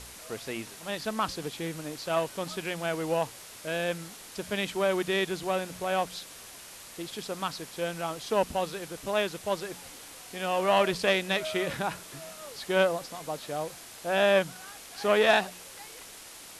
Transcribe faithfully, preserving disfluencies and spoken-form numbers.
for a season. I mean, it's a massive achievement in itself, considering where we were. Um, to finish where we did as well in the playoffs, it's just a massive turnaround. It's so positive. The players are positive. You know, we're already saying next year. Skirt, that's not a bad shout. Um, so yeah,